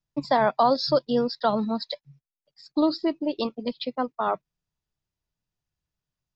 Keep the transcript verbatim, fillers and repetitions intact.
Trains are also used almost exclusively in electrical power plants.